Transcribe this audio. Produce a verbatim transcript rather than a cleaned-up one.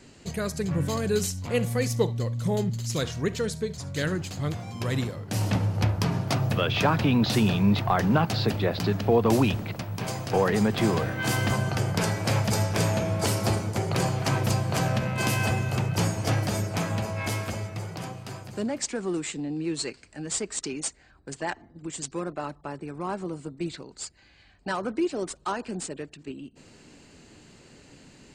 podcasting providers, and facebook.com slash retrospect garage punk radio. The shocking scenes are not suggested for the weak or immature. The next revolution in music in the sixties was that which was brought about by the arrival of the Beatles. Now, the Beatles I consider to be